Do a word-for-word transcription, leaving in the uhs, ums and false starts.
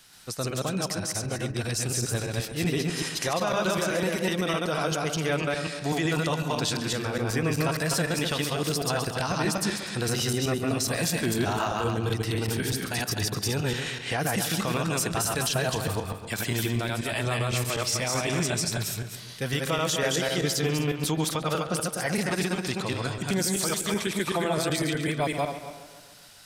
Was dann was anderes sein kann, weil die Interessen sind relativ ähnlich. Ich glaube aber, dass wir einige Themen heute ansprechen werden, wo wir dann doch unterschiedliche Meinungen sind. Und gerade deshalb bin ich auch froh, dass du heute da bist und dass ich jemanden aus der FPÖ habe, um über die Themen für Österreich zu diskutieren. Herzlich willkommen, Sebastian Schweighofer. Ja, vielen lieben Dank für die Einladung. Ich freue mich sehr, sehr. Der Weg war schwerlich, hier bist du mit dem Zug gefahren, aber eigentlich hätte ich wieder mitgekommen, oder? Ich bin jetzt nicht so glücklich gekommen, also die ÖVP war